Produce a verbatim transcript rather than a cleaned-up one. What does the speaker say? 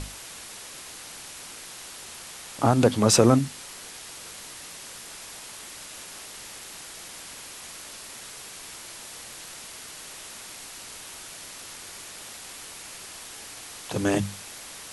عندك مثلا تمام.